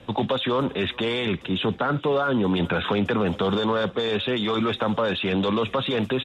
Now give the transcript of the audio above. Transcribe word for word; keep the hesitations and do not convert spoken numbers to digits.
La preocupación es que él, que hizo tanto daño mientras fue interventor de nueve E P S y hoy lo están padeciendo los pacientes,